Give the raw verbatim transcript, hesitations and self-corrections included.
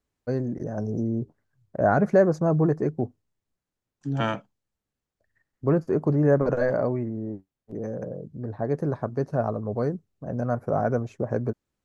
يعني عارف لعبة اسمها بوليت ايكو؟ لا. بوليت ايكو دي لعبة رايقة قوي. آه، من الحاجات اللي حبيتها على الموبايل، مع ان انا في العادة مش بحب